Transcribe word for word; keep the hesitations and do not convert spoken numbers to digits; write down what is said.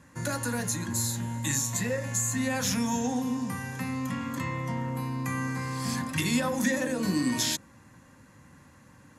Да, ты родился, и здесь я живу, и я уверен, что